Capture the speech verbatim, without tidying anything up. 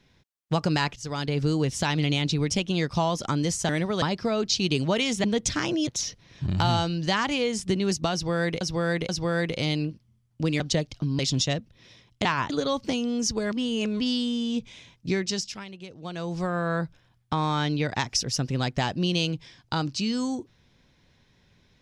Welcome back. It's The Rendezvous with Simon and Angie. We're taking your calls on this summer in a really micro cheating. What is that? The tiny, mm-hmm. um, that is the newest buzzword, buzzword, buzzword in when you're object relationship. That little things where me and me, you're just trying to get one over on your ex or something like that. Meaning, um, do you